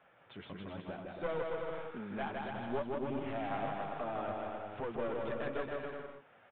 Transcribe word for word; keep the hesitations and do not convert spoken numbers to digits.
or something like that. So that's what we have uh, for the to end up